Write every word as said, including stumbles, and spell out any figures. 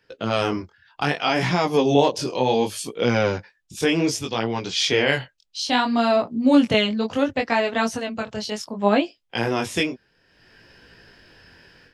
Um, I, I have a lot of uh, things that I want to share. Și am uh, multe lucruri pe care vreau să le împărtășesc cu voi. And I think